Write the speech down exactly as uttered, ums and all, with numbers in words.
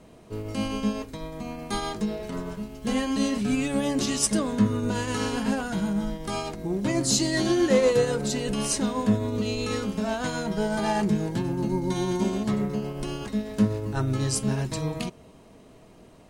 Landed here and she stole my heart. When she left, she told me apart, but I know I miss my Tokyo.